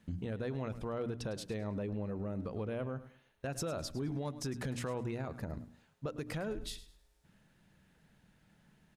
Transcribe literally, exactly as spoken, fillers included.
You know, they want to throw the touchdown, they want to run, but whatever. That's us. We want to control the outcome. But the coach,